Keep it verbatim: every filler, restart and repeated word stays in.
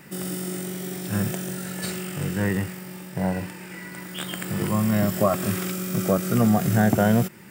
Đấy. Ở dây đây. Ra đây. Có nghe quạt đây. Quạt rất là mạnh, hai cái nó